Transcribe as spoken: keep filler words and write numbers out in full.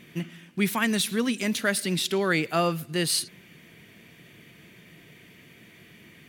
we find this really interesting story of this